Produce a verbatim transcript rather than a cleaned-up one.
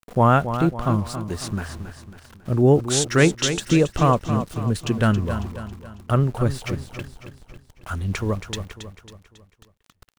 quietly past this man and walked straight to the apartment of Mister Dunbar, unquestioned, uninterrupted.